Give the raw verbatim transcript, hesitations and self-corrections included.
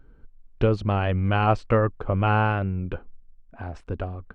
"Does my master command?" asked the dog.